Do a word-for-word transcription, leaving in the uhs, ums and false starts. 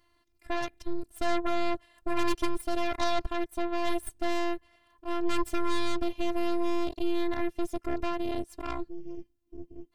correcting so well. We're going to consider all parts of us, the uh, mentally, behaviorally, and our physical body as well.